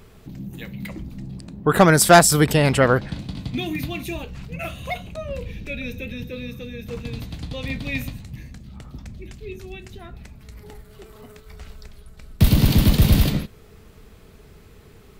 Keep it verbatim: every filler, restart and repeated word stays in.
Yep, I'm coming. We're coming as fast as we can, Trevor. No, he's one shot! No! Don't do this, don't do this, don't do this, don't do this, don't do this. Love you, please. He's one shot.